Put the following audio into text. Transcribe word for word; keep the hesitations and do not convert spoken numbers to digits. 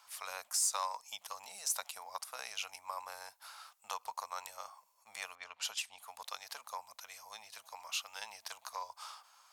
Flexo i to nie jest takie łatwe, jeżeli mamy do pokonania wielu, wielu przeciwników, bo to nie tylko materiały, nie tylko maszyny, nie tylko